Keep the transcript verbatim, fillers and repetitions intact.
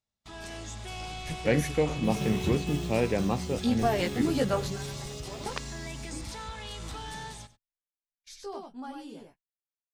Sprengstoff macht den größten Teil der Masse И eines поэтому я Flügels должна... aus. Что, Мария?